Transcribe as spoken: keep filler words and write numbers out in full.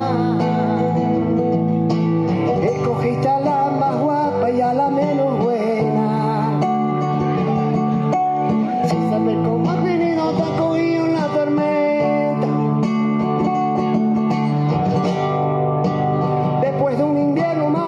Escogiste a la más guapa y a la menos buena, sin saber cómo has venido te has cogido en la tormenta. Después de un invierno más